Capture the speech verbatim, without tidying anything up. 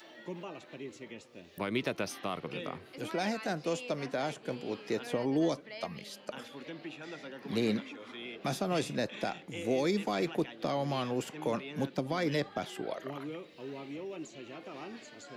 Vai mitä tässä tarkoitetaan? Jos lähdetään tuosta, mitä äsken puhuttiin, että se on luottamista, niin mä sanoisin, että voi vaikuttaa omaan uskoon, mutta vain epäsuoraan.